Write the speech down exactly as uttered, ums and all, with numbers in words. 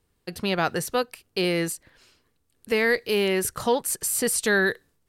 to me about this book is there is Colt's sister